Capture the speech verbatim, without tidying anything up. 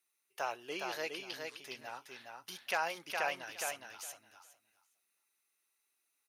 eta leirek egin dutena bikain bikaina izan da.